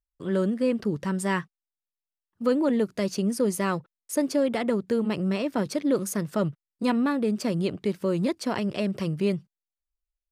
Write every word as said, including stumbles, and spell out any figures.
lớn game thủ tham gia. Với nguồn lực tài chính dồi dào, sân chơi đã đầu tư mạnh mẽ vào chất lượng sản phẩm nhằm mang đến trải nghiệm tuyệt vời nhất cho anh em thành viên.